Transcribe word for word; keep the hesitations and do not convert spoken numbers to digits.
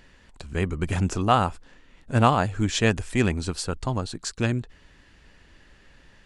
De Weber began to laugh, and I, who shared the feelings of Sir Thomas, exclaimed,